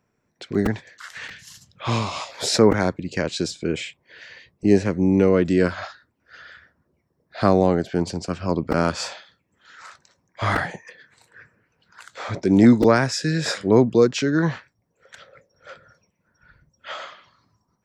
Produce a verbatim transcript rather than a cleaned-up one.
It's weird. Oh, I'm so happy to catch this fish. You guys have no idea how long it's been since I've held a bass. Alright. With the new glasses, low blood sugar.